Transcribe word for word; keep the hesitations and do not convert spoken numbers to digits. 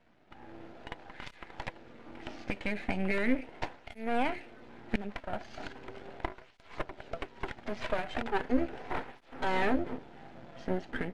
Stick your finger in there and then press the scratching button and it says print.